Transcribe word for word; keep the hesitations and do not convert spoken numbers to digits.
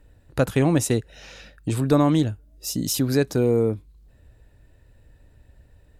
Patreon, mais c'est, je vous le donne en mille. Si, si vous êtes... Euh,